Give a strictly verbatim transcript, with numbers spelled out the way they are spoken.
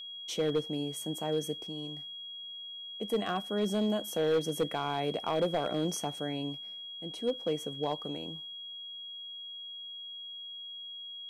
shared with me since I was a teen. It's an aphorism that serves as a guide out of our own suffering and to a place of welcoming.